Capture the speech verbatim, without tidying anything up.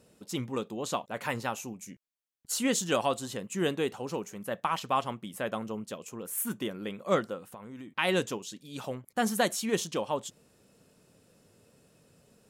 进步了多少？来看一下数据。七月十九号之前，巨人队投手群在八十八场比赛当中缴出了 四点零二 的防御率，挨了九十一轰。但是在七月十九号之